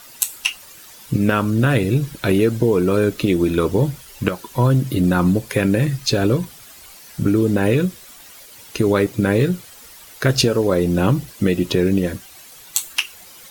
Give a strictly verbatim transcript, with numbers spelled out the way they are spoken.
Nam Nile aye bor loyo ki wi lobo dok ony I nam mukene calo Blue Nile ki White Nile ka cito wa I nam Mediterranean.